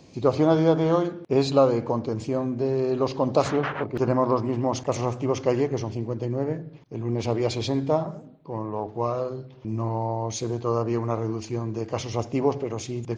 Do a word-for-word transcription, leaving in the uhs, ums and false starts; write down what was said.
La situación a día de hoy es la de contención de los contagios, porque tenemos los mismos casos activos que ayer, que son cincuenta y nueve. El lunes había sesenta, con lo cual no se ve todavía una reducción de casos activos, pero sí de